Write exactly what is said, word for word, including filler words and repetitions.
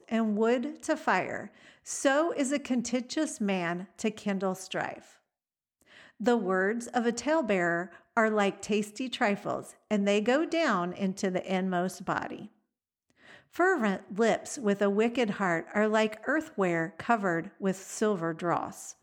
and wood to fire, so is a contentious man to kindle strife. The words of a talebearer are like tasty trifles, and they go down into the inmost body. Fervent lips with a wicked heart are like earthenware covered with silver dross.